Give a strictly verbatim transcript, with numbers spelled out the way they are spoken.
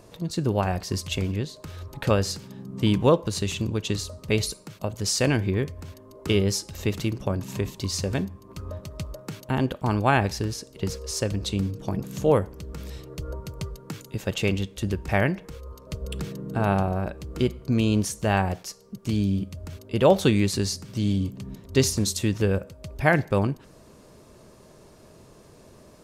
you can see the y-axis changes because the world position, which is based off the center here, is fifteen point five seven, and on y-axis it is seventeen point four. If I change it to the parent, uh, it means that the it also uses the distance to the parent bone,